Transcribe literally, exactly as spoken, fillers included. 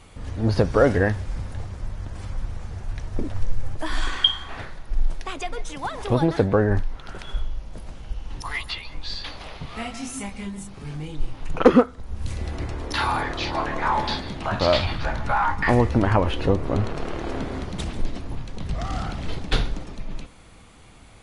It was a burger. What's Mister Burger? Greetings. Thirty seconds remaining. Time's running out. Let's uh, keep them back. I'm looking at how a stroke run.